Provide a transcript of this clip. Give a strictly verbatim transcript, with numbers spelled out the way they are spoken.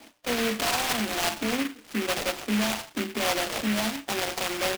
Educada en latín, filosofía y teología en el convento